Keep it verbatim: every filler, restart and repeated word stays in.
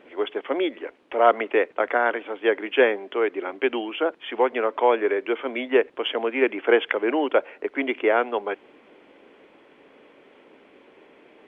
di queste famiglie. Tramite la Caritas di Agrigento e di Lampedusa si vogliono accogliere due famiglie, possiamo dire, di fresca venuta e quindi che hanno